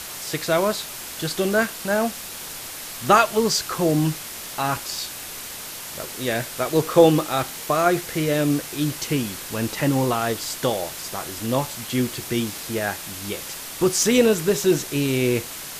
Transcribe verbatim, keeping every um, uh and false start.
six hours, just under now. That will come at, yeah, that will come at five p m E T when Tenno Live starts. That is not due to be here yet. But seeing as this is a